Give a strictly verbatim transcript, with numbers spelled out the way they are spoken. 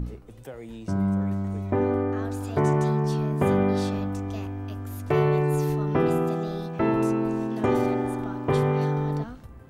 it, it very easily, very quickly. I would say to teachers that you should get experience from Mister Lee. No offence, but try harder.